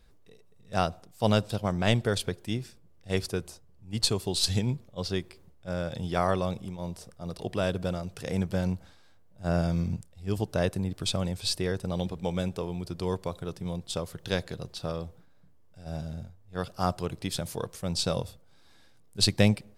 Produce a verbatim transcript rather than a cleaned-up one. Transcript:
ja, vanuit zeg maar, mijn perspectief heeft het niet zoveel zin als ik uh, een jaar lang iemand aan het opleiden ben, aan het trainen ben, um, heel veel tijd in die persoon investeert en dan op het moment dat we moeten doorpakken dat iemand zou vertrekken, dat zou uh, heel erg aproductief zijn voor Upfront zelf. Dus ik denk,